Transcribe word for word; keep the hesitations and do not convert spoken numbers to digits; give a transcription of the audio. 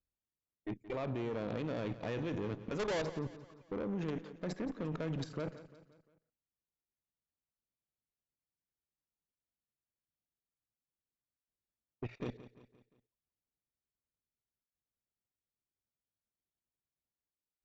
Ladeira, aí, não, aí, aí é doideira. Mas eu gosto, eu levo jeito. Faz tempo que eu não caio de bicicleta.